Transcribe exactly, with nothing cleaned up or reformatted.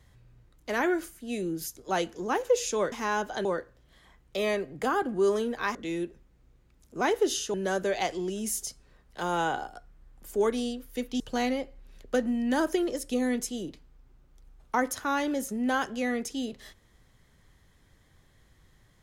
And I refused. Like, life is short. Have a short. And God willing, I, dude, life is short. Another at least uh, forty, fifty planet. But nothing is guaranteed. Our time is not guaranteed.